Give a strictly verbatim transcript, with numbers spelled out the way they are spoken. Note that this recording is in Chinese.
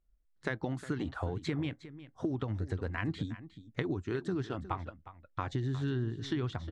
在公司里头见面互动的这个难题，哎，我觉得这个是很棒的啊，其实是是有想